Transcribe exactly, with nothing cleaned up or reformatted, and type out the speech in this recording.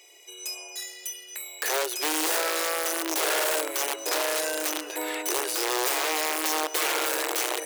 'Cause beyond every bend is a long